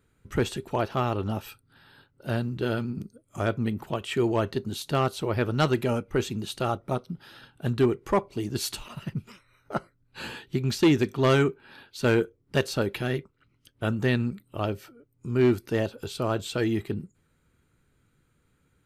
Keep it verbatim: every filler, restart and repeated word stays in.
Pressed it quite hard enough, and um, I haven't been quite sure why it didn't start, so I have another go at pressing the start button and do it properly this time. You can see the glow, so that's okay. And then I've moved that aside so you can